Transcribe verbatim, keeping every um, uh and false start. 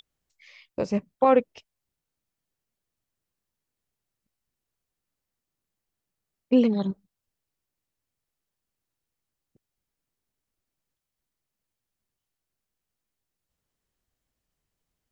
Entonces, ¿por qué? Claro.